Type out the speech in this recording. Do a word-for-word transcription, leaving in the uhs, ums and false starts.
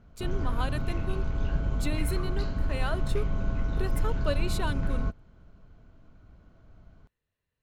چن مہارتن ہند جٲیزٕ ننک خیال چھ رژھاہ پریشان کن۔